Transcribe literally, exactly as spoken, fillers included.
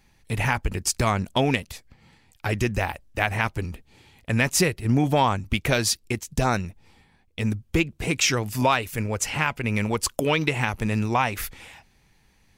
It happened. It's done. Own it. I did that. That happened. And that's it. And move on because it's done. In the big picture of life and what's happening and what's going to happen in life,